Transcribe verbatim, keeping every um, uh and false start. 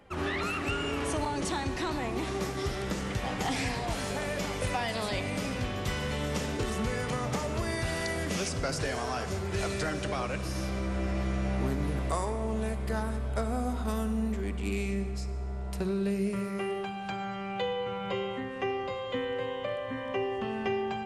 It's a long time coming. Finally. This is the best day of my life. I've dreamt about it. When you only got a hundred years to live.